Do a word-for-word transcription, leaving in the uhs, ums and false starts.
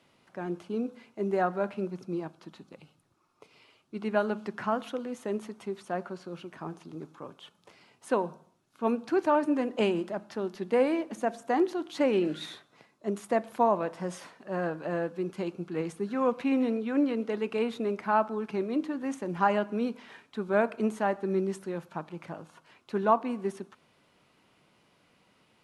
team, and they are working with me up to today. We developed a culturally sensitive psychosocial counseling approach. So, from two thousand eight up till today, a substantial change and step forward has uh, uh, been taken place. The European Union delegation in Kabul came into this and hired me to work inside the Ministry of Public Health, to lobby this approach.